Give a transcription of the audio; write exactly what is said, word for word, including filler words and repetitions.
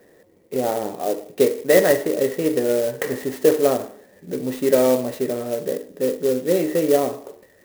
ya okay then I say I say the the sisters lah the Mushira Mashira that that girl then he say ya